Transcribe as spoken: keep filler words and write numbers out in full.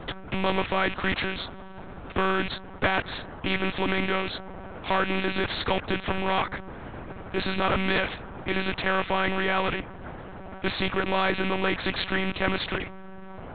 mummified creatures, birds, bats, even flamingos, hardened as if sculpted from rock. This is not a myth, it is a terrifying reality. The secret lies in the lake's extreme chemistry.